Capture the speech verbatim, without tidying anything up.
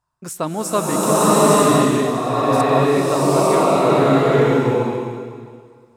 ಸಮೋಸ ಬೇಕಿತ್ತು.